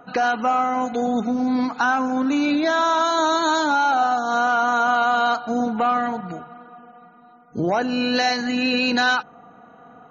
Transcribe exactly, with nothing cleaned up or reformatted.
بعضهم أولياء بعض والذين